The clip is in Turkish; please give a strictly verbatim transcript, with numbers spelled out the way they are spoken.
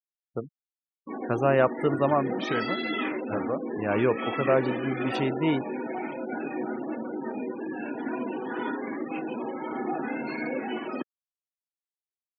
Kaza yaptığım zaman bir şey mi? Kaza. Ya yok, o kadar ciddi bir şey değil.